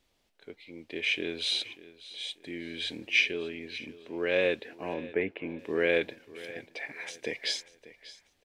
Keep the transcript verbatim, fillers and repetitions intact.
cooking dishes, stews and chilies and bread. Oh, baking bread. Fantastic.